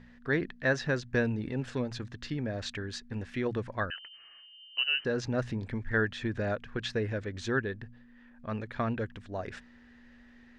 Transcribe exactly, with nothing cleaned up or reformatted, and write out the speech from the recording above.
Great as has been the influence of the tea masters in the field of art, as nothing compared to that which they have exerted on the conduct of life.